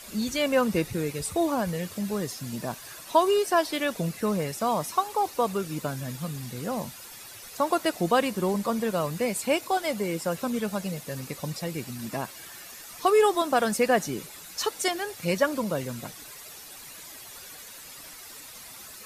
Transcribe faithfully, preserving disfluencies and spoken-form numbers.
이재명 대표에게 소환을 통보했습니다. 허위 사실을 공표해서 선거법을 위반한 혐의인데요. 선거 때 고발이 들어온 건들 가운데 세 건에 대해서 혐의를 확인했다는 게 검찰 얘기입니다. 허위로 본 발언 세 가지. 첫째는 대장동 관련 발.